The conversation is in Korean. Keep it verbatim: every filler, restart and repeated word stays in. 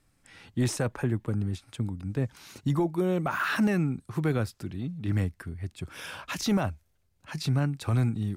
일사팔육 번님의 신청곡인데 이 곡을 많은 후배 가수들이 리메이크 했죠. 하지만 하지만 저는 이